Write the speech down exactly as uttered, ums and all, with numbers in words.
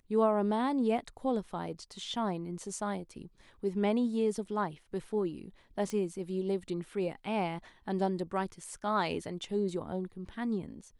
You are a man yet qualified to shine in society, with many years of life before you, that is, if you lived in freer air and under brighter skies and chose your own companions.